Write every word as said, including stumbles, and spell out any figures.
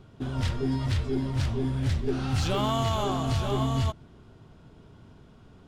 Can, can.